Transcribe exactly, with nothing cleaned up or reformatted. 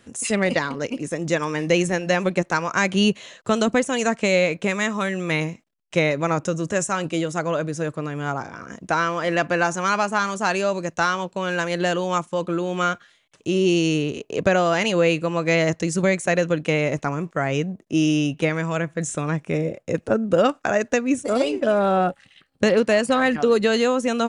Simmer down, ladies and gentlemen, days and them, porque estamos aquí con dos personitas que, que mejor me... que, bueno, esto, ustedes saben que yo saco los episodios cuando a mí me da la gana. Estábamos, la, la semana pasada no salió porque estábamos con la mierda de Luma, fuck Luma, y, pero anyway, como que estoy súper excited porque estamos en Pride y qué mejores personas que estas dos para este episodio. Ustedes son el tuyo. Yo llevo siendo